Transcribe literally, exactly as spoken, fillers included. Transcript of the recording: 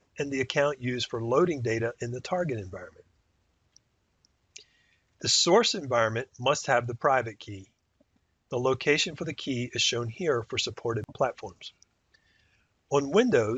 and the account used for loading data in the target environment. The source environment must have the private key. The location for the key is shown here for supported platforms. On Windows,